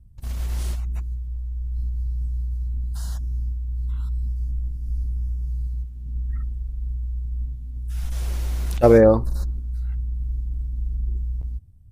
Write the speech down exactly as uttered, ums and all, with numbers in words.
Ya veo.